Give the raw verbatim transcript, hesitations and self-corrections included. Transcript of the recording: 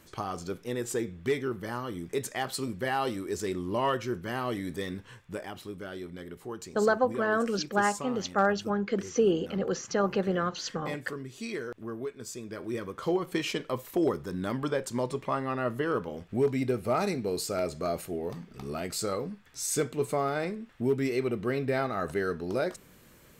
positive, and it's a bigger value. Its absolute value is a larger value than the absolute value of negative fourteen. The so level ground was blackened as far as one could see, number. and it was still giving off smoke. And from here, we're witnessing that we have a coefficient of four. The number that's multiplying on our variable will be dividing both sides by four, like so. Simplifying, we'll be able to bring down our variable x.